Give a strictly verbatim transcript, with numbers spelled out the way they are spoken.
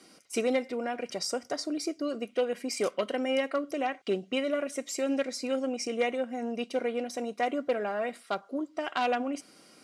Si bien el tribunal rechazó esta solicitud, dictó de oficio otra medida cautelar que impide la recepción de residuos domiciliarios en dicho relleno sanitario, pero a la vez faculta a la municipalidad